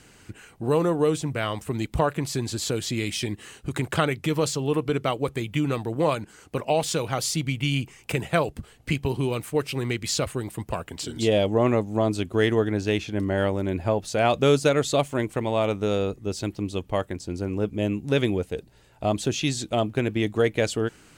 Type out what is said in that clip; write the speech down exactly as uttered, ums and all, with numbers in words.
Rona Rosenbaum from the Parkinson's Association, who can kind of give us a little bit about what they do, number one, but also how C B D can help people who unfortunately may be suffering from Parkinson's. Yeah, Rona runs a great organization in Maryland and helps out those that are suffering from a lot of the, the symptoms of Parkinson's and, li- and living with it. Um, so she's um, going to be a great guest. We're